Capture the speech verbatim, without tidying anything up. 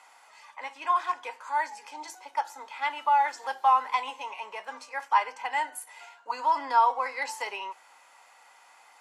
And if you don't have gift cards, you can just pick up some candy bars, lip balm, anything, and give them to your flight attendants. We will know where you're sitting.